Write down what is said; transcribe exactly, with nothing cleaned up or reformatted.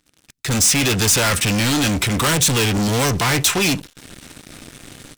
conceded this afternoon and congratulated Moore by tweet